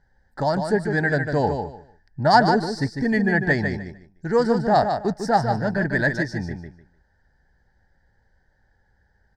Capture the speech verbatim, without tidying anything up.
Concert వినడంతో నాలో శక్తి నిండినట్టయింది. రోజంతా ఉత్సాహంగా గడిపేలా చేసింది.